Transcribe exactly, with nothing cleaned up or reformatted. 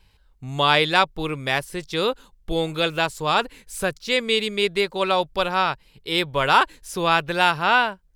मायलापुर मैस्स च पोंगल दा सोआद सच्चैं मेरी मेदें कोला उप्पर हा। एह् बड़ा सोआदला हा।